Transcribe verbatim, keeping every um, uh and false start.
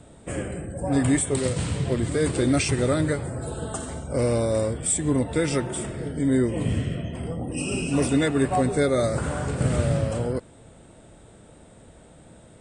negdje istoga kvaliteta i našega ranga, sigurno težak, imaju možda i najboljeg pointera